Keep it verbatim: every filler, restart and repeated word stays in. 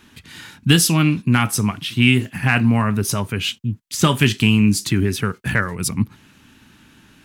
This one, not so much. He had more of the selfish, selfish gains to his her- heroism.